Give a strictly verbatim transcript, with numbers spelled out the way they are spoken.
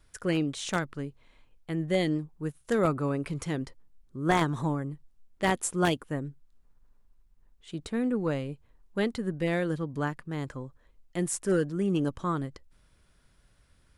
exclaimed sharply, and then, with thoroughgoing contempt, "Lamhorn! That's like them." She turned away, went to the bare little black mantle, and stood leaning upon it.